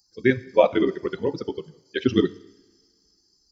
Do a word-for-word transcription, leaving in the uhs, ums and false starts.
Один, два, три вибухи протягом року – це повторні. Якщо ж вибух